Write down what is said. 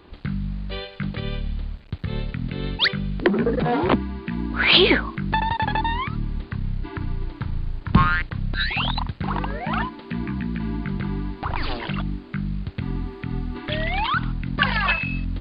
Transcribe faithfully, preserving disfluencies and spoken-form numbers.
Phew!